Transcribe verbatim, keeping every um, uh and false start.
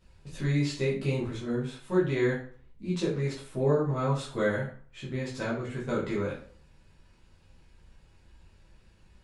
Three state game preserves for deer, each at least four miles square, should be established without delay.